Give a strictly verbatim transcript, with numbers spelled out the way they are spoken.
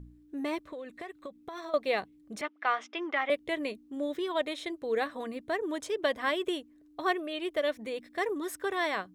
मैं फूलकर कुप्पा हो गया जब कास्टिंग डायरेक्टर ने मूवी ऑडिशन पूरा होने पर मुझे बधाई दी और मेरी तरफ देखकर मुस्कुराया।